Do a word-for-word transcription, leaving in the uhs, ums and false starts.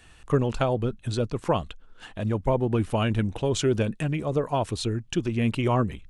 Colonel Talbot is at the front, and you'll probably find him closer than any other officer to the Yankee Army.